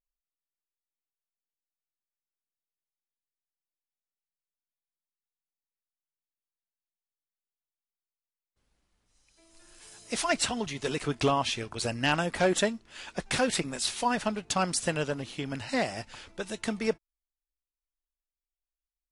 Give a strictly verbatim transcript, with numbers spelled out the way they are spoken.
If I told you that Liquid Glass Shield was a nano coating, a coating that's five hundred times thinner than a human hair, but that can be